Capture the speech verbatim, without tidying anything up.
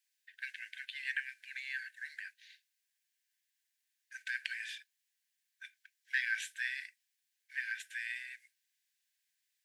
Entonces por aquí viene Bad Bunny a Colombia. Entonces pues me gasté, me gasté